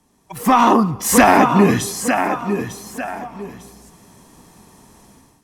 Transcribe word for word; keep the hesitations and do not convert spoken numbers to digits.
Profound sadness, sadness, sadness.